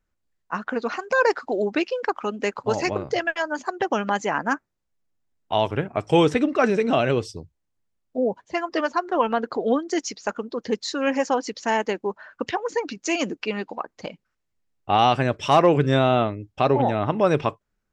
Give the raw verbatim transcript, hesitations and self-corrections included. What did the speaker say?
아, 그래도 한 달에 그거 오백인가 그런데 그거 어, 세금 맞아. 떼면은 삼백 얼마지 않아? 아, 그래? 아, 거 세금까지 생각 안 해봤어. 오, 세금 떼면 삼백 얼마인데 그 언제 집 사? 그럼 또 대출해서 집 사야 되고 그 평생 빚쟁이 느낌일 것 같아. 아, 그냥 바로 그냥 바로 어, 그냥 한 번에 받